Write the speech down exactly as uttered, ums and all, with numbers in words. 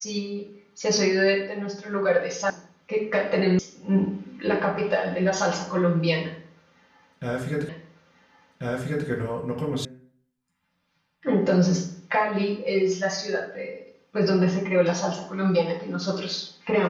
Si, si has oído de, de nuestro lugar de salsa, que tenemos la capital de la salsa colombiana. Ah, fíjate, ah, fíjate que no, no conocía. Entonces, Cali es la ciudad de, pues, donde se creó la salsa colombiana que nosotros creamos.